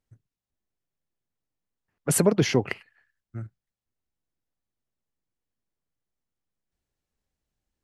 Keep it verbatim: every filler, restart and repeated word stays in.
بس برضو الشغل.